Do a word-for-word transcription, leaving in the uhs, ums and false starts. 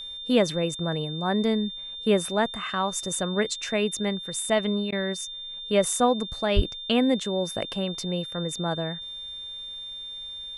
He has raised money in London. He has let the house to some rich tradesmen for seven years. He has sold the plate and the jewels that came to me from his mother.